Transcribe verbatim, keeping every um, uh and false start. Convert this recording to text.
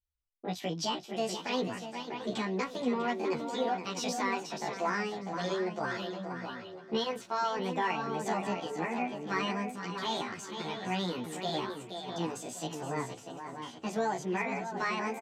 which reject this framework, become nothing more than a futile exercise for the blind leading the blind. Man's fall in the garden resulted in murder, violence, and chaos on a grand scale, Genesis six eleven, as well as murder, violence,